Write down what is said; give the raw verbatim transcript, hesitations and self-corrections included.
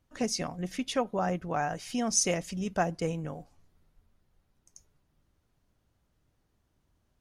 occasion, le futur roi Édouard est fiancé à Philippa d'Hainaut.